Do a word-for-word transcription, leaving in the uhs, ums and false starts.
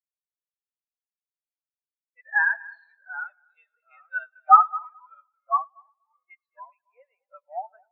In Acts, uh, in, in uh, the Gospel, uh, the Gospel, it's the beginning of all that